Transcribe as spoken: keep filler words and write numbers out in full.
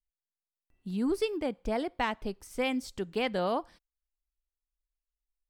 Using their telepathic sense together,